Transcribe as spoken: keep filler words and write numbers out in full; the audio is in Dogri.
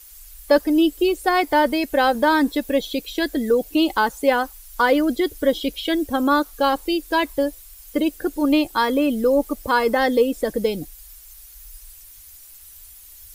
तकनीकी सहायता दे प्रावधान च प्रशिक्षत लोकें आसेआ आयोजित प्रशिक्षण थमां काफी घट्ट त्रिक्खपुने आह्‌ले लोक फायदा लेई सकदे न।